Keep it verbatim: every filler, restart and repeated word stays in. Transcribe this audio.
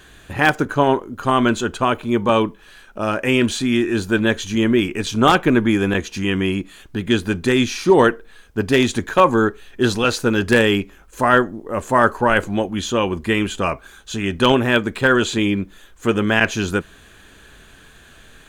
Half the com- comments are talking about uh, A M C is the next G M E. It's not going to be the next G M E because the days short, the days to cover is less than a day, far a far cry from what we saw with GameStop. So you don't have the kerosene for the matches that